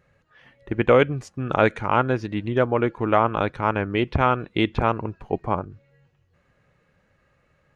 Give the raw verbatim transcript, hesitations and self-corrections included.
Die bedeutendsten Alkane sind die niedermolekularen Alkane Methan, Ethan und Propan.